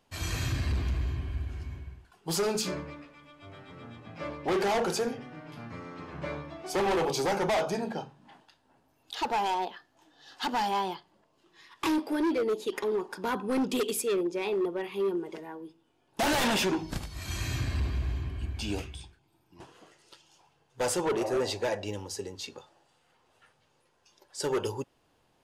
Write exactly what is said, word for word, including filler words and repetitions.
Musulunci wai ka hauka ce ne saboda mace zaka ba addininka? Haba yaya, haba yaya, ai ko ni da nake kanwarka babu wanda ya isa ya rinjayen na bar hanyar Madarawi. Tana yi shiru. Idiot. Ba saboda ita zan shiga addinin musulunci ba, saboda